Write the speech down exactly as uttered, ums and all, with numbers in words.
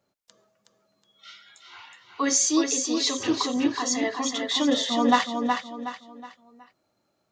Aussi était surtout connu grâce à la construction de son remarquable